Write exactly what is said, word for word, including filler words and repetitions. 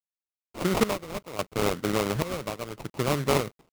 심심하긴 할 것 같아요. 물론 해외 나가면 좋긴 한데